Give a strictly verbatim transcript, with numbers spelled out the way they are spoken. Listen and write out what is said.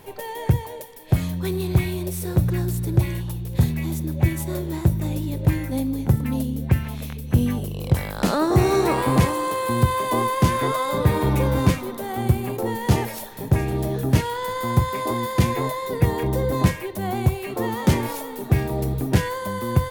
When you're laying so close to me, there's no place I'd rather you be than with me. Oh.